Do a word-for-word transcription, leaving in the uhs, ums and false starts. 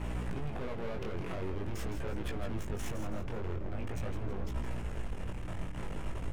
Unii colaboratori ai revistei tradiționaliste semănătorul, înainte să ajungă un